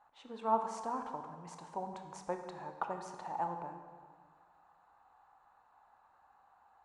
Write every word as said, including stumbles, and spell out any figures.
She was rather startled when Mister Thornton spoke to her close at her elbow.